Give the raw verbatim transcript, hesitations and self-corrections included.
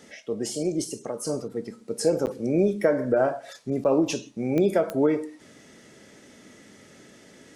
что до семидесяти процентов этих пациентов никогда не получат никакой